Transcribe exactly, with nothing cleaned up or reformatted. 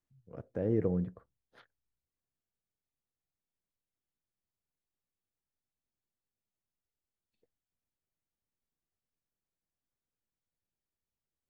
Até irônico.